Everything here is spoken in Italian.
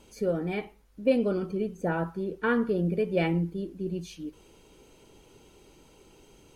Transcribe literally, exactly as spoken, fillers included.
vengono utilizzati anche ingredienti di riciclo.